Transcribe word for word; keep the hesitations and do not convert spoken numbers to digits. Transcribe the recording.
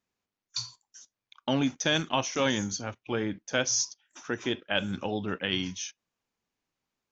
Only ten Australians have played Test cricket at an older age.